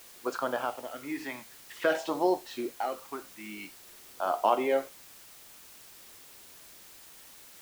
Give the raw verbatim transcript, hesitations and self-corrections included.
what's going to happen, I'm using Festival to output the uh, audio.